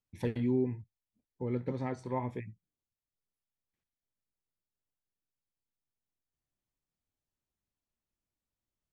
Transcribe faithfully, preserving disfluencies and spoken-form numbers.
الفيوم؟ ولا انت مثلا عايز تروحها فين؟